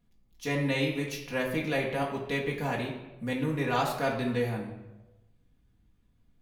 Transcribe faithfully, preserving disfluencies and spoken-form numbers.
ਚੇਨਈ ਵਿੱਚ ਟ੍ਰੈਫਿਕ ਲਾਈਟਾਂ ਉੱਤੇ ਭਿਖਾਰੀ ਮੈਨੂੰ ਨਿਰਾਸ਼ ਕਰ ਦਿੰਦੇ ਹਨ।